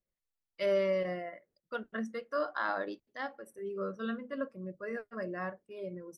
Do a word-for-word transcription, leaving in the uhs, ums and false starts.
Eh, con respecto a ahorita, pues te digo, solamente lo que me he podido bailar que me